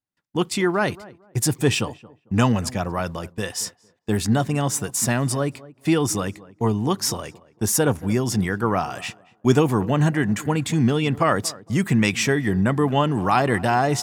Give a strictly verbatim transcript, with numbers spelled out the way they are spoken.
Look to your right. It's official. No one's got a ride like this. There's nothing else that sounds like, feels like, or looks like the set of wheels in your garage. With over one hundred twenty-two million parts, you can make sure your number one ride or die